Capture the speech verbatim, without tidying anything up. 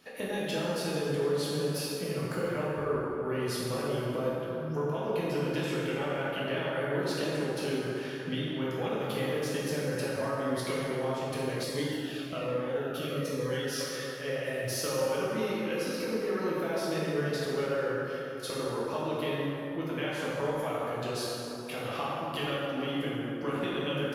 And that Johnson endorsement, you know, could help her raise money, but Republicans in the district are not backing down, right? We're scheduled to meet with one of the candidates, State Senator Ted Harvey, who's going to Washington next week, uh, other candidates in the race. And so it'll be, this is going to be a really fascinating race to whether sort of a Republican with a national profile can just kind of hop, get up, leave, and run in another